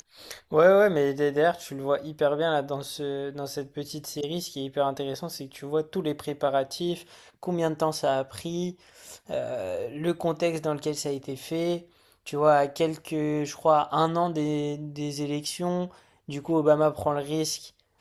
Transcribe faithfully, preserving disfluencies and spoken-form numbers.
Ouais, ouais, mais d'ailleurs, tu le vois hyper bien là dans ce, dans cette petite série. Ce qui est hyper intéressant, c'est que tu vois tous les préparatifs, combien de temps ça a pris, euh, le contexte dans lequel ça a été fait. Tu vois, à quelques, je crois, un an des, des élections, du coup, Obama prend le risque